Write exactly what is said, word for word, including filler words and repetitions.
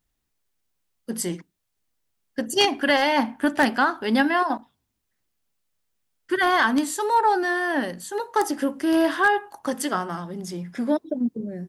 그치? 그치? 그래. 그렇다니까? 왜냐면, 그래. 아니, 수모로는, 수모까지 그렇게 할 것 같지가 않아. 왠지. 그거 정도는.